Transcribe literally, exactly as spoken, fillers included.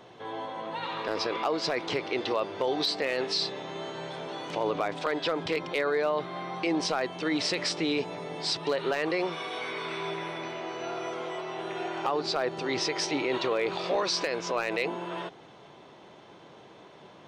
That's an outside kick into a bow stance, followed by front jump kick, aerial, inside three sixty, split landing. Outside three sixty into a horse stance landing.